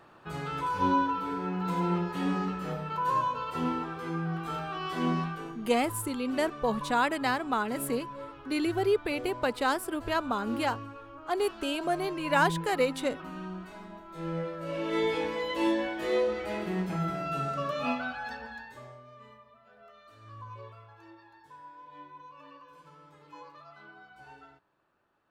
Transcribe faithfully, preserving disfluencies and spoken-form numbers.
Gas cylinder પહોંચાડનાર માણસે delivery પેટે પચાસ રૂપિયા માંગ્યા અને તે મને નિરાશ કરે છે.